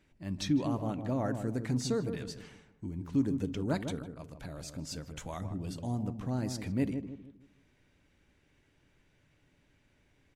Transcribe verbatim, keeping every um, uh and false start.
and too avant-garde for the Conservatives, who included the director of the Paris Conservatoire, who was on the prize committee.